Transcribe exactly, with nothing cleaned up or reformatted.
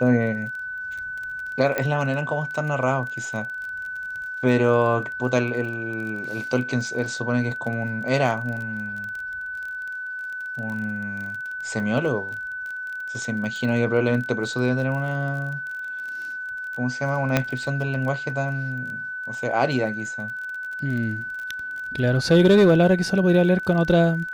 Eh, claro, es la manera en cómo están narrados, quizás. Pero, puta, el, el, el Tolkien él supone que es como un. Era un. un semiólogo. Entonces, imagino que probablemente por eso debe tener una. ¿Cómo se llama? Una descripción del lenguaje tan. O sea, árida, quizás. Mm, claro, o sea, yo creo que igual ahora quizás lo podría leer con otra